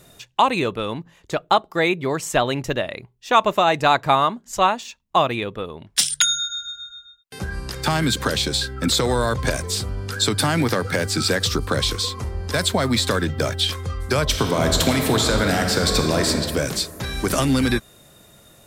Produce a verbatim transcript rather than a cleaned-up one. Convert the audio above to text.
Audioboom to upgrade your selling today. Shopify.com slash audioboom. Time is precious, and so are our pets. So time with our pets is extra precious. That's why we started Dutch. Dutch provides twenty-four seven access to licensed vets with unlimited